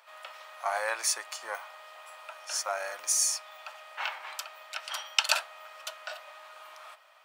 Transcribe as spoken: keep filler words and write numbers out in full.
A hélice aqui, ó. Essa hélice.